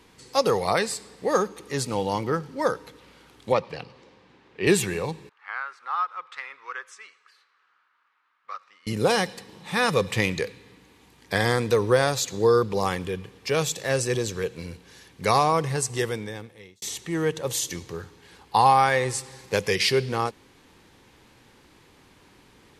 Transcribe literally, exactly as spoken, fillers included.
Otherwise, work is no longer work. What then? Israel has not obtained what it seeks, but the elect have obtained it, and the rest were blinded, just as it is written, God has given them a spirit of stupor, eyes that they should not